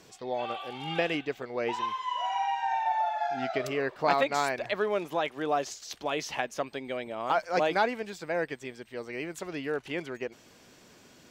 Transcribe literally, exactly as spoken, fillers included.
It's the wall in, in many different ways, and you can hear Cloud I think nine. Everyone's like realized Splyce had something going on. I, like, like not even just American teams, it feels like. Even some of the Europeans were getting.